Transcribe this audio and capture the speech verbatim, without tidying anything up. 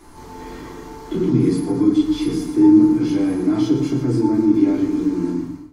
Trudno jest pogodzić się z tym, że nasze przekazywanie wiary innym